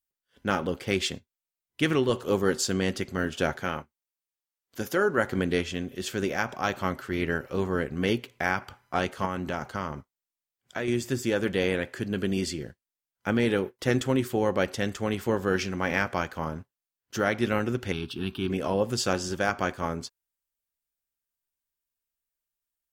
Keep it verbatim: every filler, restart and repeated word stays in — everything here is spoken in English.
not location. Give it a look over at semantic merge dot com. The third recommendation is for the app icon creator over at make app icon dot com. I used this the other day and it couldn't have been easier. I made a ten twenty-four by ten twenty-four version of my app icon, dragged it onto the page, and it gave me all of the sizes of app icons